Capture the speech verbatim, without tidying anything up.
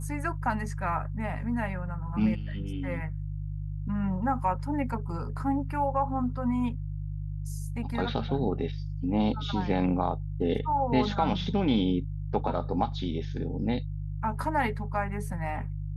水族館でしかね、見ないようなのがう見えたりしん。て、うん、なんかとにかく環境が本当に素敵だっ仲良さたんで。そうですね。自はい。然があって。で、そうしかもシなん、ドニーとかだと街ですよね。あ、かなり都会ですね。